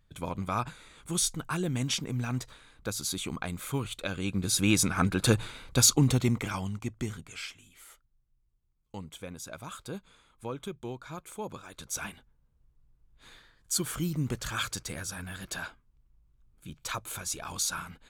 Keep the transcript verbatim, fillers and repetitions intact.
worden war, wussten alle Menschen im Land, dass es sich um ein furchterregendes Wesen handelte, das unter dem grauen Gebirge schlief. Und wenn es erwachte, wollte Burkhard vorbereitet sein. Zufrieden betrachtete er seine Ritter. Wie tapfer sie aussahen,